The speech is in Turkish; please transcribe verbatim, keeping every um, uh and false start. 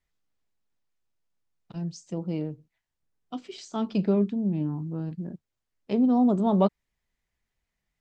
I'm still here. Afiş sanki gördün mü ya böyle? Emin olmadım ama